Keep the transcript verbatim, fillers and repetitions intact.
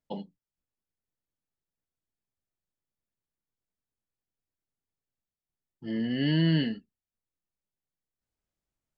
ผมอืม